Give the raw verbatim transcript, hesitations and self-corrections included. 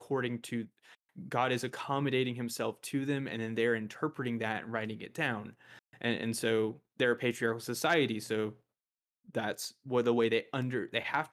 according to God is accommodating himself to them, and then they're interpreting that and writing it down. And and so they're a patriarchal society, so that's what the way they under they have